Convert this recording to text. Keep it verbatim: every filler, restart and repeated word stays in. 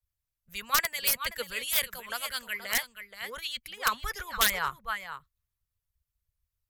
விமான நிலையத்துக்கு வெளியே இருக்க உணவகங்கள்ல ஒரு இட்லி ஐம்பது ரூபாயா?